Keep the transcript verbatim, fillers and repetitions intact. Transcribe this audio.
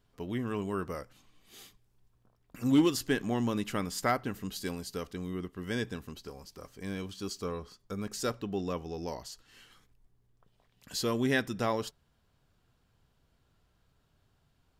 But we didn't really worry about it. And we would have spent more money trying to stop them from stealing stuff than we would have prevented them from stealing stuff. And it was just a, an acceptable level of loss. So we had the dollar